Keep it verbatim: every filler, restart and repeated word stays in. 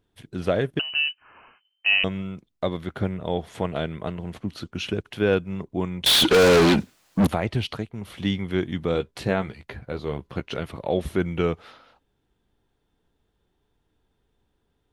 Seil. Ähm, aber wir können auch von einem anderen Flugzeug geschleppt werden und äh, weite Strecken fliegen wir über Thermik, also praktisch einfach Aufwinde.